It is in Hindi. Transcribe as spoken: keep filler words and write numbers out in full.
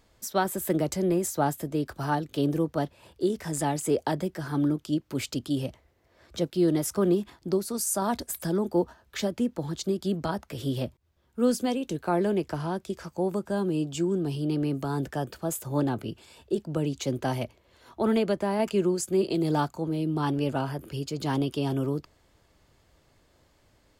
स्वास्थ्य संगठन ने स्वास्थ्य देखभाल केंद्रों पर एक हजार से अधिक हमलों की पुष्टि की है, जबकि यूनेस्को ने दो सौ साठ स्थलों को क्षति पहुंचने की बात कही है। रोजमेरी डिकार्लो ने कहा कि खकोवका में जून महीने में बांध का ध्वस्त होना भी एक बड़ी चिंता है। उन्होंने बताया कि रूस ने इन इलाकों में मानवीय राहत भेजे जाने के अनुरोध